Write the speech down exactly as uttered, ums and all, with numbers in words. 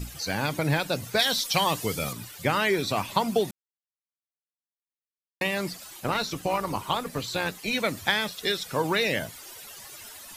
app and had the best talk with him. Guy is a humble man, and I support him one hundred percent even past his career.